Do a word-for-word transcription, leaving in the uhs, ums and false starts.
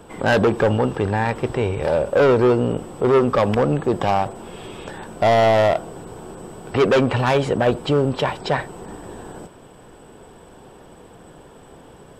โดยกำมุนปีนาคิดที่เออเรื่องเรื่องกำมุนคือถ้าที่เป็นไทยใบchương cha cha